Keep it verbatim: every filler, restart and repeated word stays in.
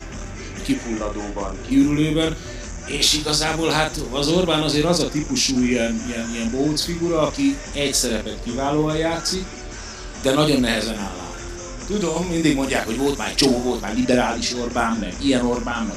kifulladóban, kiürülőben, és igazából hát az Orbán azért az a típusú ilyen, ilyen, ilyen bóc figura, aki egy szerepet kiválóan játszik, de nagyon nehezen áll át. Tudom, mindig mondják, hogy volt már csomó, volt már liberális Orbán, meg ilyen Orbán, meg